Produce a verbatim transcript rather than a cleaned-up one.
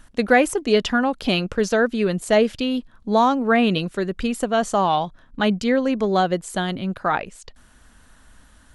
The grace of the eternal King preserve you in safety, long reigning for the peace of us all, my dearly beloved son in Christ.